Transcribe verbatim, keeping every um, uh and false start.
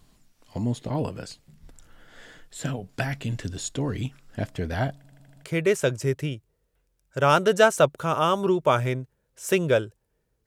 Almost all of us. So back into the story after that. खेॾे सघिजे थी। रांदि जा सभ खां आम रूप आहिनि सिंगल